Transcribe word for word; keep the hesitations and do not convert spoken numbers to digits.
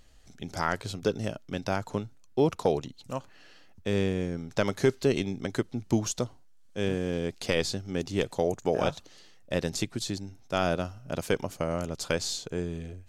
en pakke som den her, men der er kun otte kort i. Nå. Øh, da man købte en, man købte en booster øh, kasse med de her kort, hvor ja. at, at Antiquitiesen, der er der, er der femogfyrre eller tres øh,